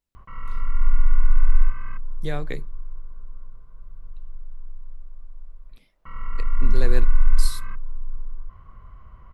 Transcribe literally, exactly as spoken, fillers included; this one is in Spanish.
Ya, ok. Le ver...